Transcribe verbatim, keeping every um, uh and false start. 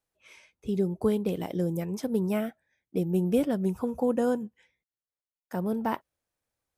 thì đừng quên để lại lời nhắn cho mình nha, để mình biết là mình không cô đơn. Cảm ơn bạn.